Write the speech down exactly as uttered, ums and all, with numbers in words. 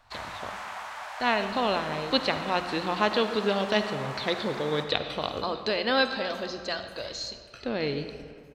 讲话。但后来不讲话之后，他就不知道再怎么开口跟我讲话了。哦，对，那位朋友会是这样的个性。对。